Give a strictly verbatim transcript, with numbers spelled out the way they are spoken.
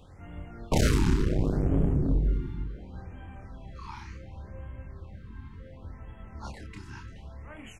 I could do that.